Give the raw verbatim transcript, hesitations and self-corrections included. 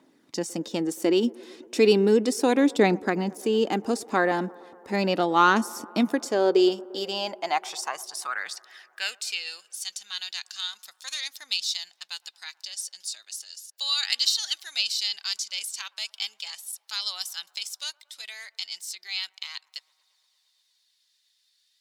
just in Kansas City, treating mood disorders during pregnancy and postpartum, perinatal loss, infertility, eating, and exercise disorders. Go to centimano dot com for further information about the practice and services. For additional information on today's topic and guests, follow us on Facebook, Twitter, and Instagram at